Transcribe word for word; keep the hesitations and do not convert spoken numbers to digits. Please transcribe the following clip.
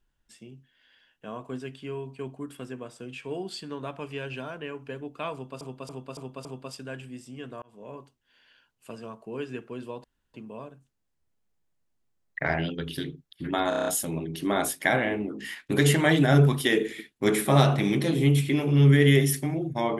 Sim. É uma coisa que eu, que eu curto fazer bastante. Ou se não dá pra viajar, né? Eu pego o carro, vou passar, vou passar, vou passar, vou passar, vou pra cidade vizinha, dar uma volta, fazer uma coisa, depois volto embora. Caramba, que, que massa, mano, que massa, caramba. Nunca tinha imaginado, porque, vou te falar, tem muita gente que não, não veria isso como um hobby.